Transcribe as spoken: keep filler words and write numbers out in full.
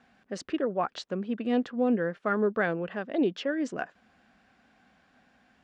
As Peter watched them, he began to wonder if Farmer Brown would have any cherries left.